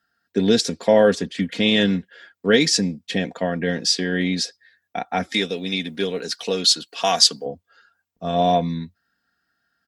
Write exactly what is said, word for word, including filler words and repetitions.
the list of cars that you can race in Champ Car Endurance Series, I, I feel that we need to build it as close as possible. Um,